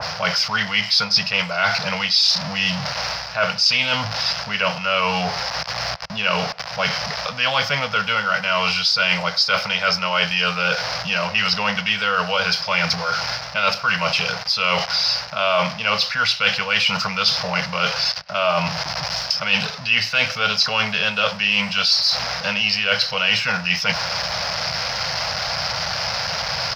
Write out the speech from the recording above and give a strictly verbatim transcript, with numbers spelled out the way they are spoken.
like three weeks since he came back, and we we haven't seen him. We don't know, you know, like the only thing that they're doing right now is just saying like Stephanie has no idea that, you know, he was going to be there or what his plans were, and that's pretty much it. So, um, you know, it's pure speculation from this point, but um, I mean, do you think that it's going to end up being just an easy explanation, or do you think